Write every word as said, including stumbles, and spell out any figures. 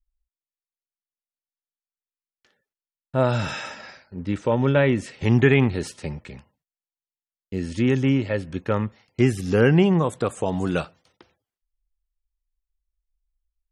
Uh, the formula is hindering his thinking. Is really has become his learning of the formula